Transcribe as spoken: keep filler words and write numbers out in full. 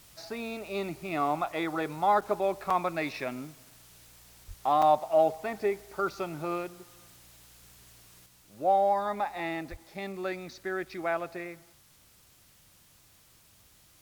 seen in him a remarkable combination of authentic personhood, warm and kindling spirituality,